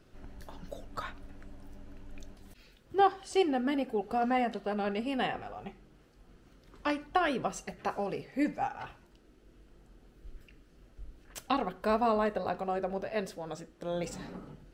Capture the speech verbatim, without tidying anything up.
On kuulkaa. No, sinne meni kuulkaa meidän tota noin Hina ja Meloni. Ai taivas, että oli hyvää. Arvakkaa vaan, laitellaanko noita muuten ensi vuonna sitten lisää.